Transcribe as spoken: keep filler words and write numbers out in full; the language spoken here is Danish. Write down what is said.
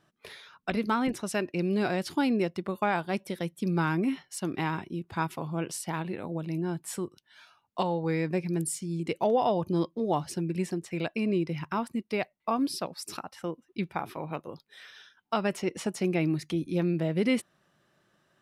Og det er et meget interessant emne, og jeg tror egentlig, at det berører rigtig, rigtig mange, som er i et parforhold, særligt over længere tid. Og øh, hvad kan man sige, det overordnede ord, som vi ligesom taler ind i det her afsnit, det er omsorgstræthed i parforholdet. Og hvad t- så tænker I måske, jamen hvad vil det